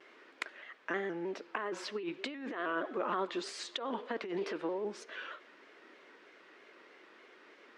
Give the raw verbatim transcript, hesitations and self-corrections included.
And as we do that, I'll just stop at intervals,